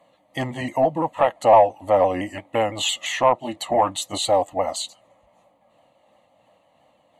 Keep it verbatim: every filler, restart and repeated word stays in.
In the Oberprechtal valley it bends sharply towards the southwest.